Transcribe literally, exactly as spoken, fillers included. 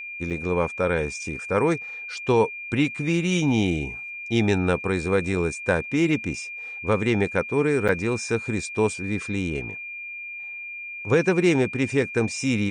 или глава вторая, стих второй, что при Квиринии именно производилась та перепись, во время которой родился Христос в Вифлееме. В это время префектом Сирии